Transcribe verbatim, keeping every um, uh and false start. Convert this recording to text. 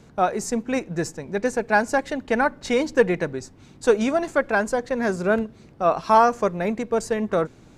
uh, is simply this thing, that is a transaction cannot change the database. So even if a transaction has run uh, half or ninety percent or